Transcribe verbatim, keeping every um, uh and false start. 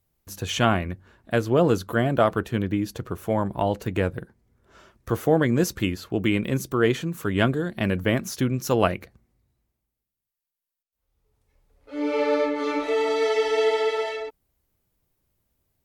to shine, as well as grand opportunities to perform all together. Performing this piece will be an inspiration for younger and advanced students alike.